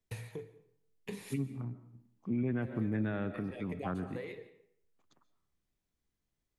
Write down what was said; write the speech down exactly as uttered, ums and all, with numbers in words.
كلنا كلنا كنا في كده كده المرحلة 10 دي. دقايق